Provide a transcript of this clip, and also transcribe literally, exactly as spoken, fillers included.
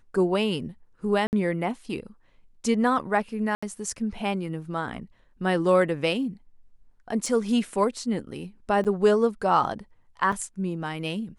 Gawain, who am your nephew, did not recognize this companion of mine, my Lord Yvain, until he fortunately, by the will of God, asked me my name.